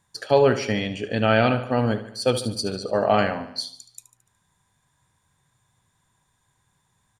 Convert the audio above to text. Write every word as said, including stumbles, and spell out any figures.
color change in ionochromic substances are ions.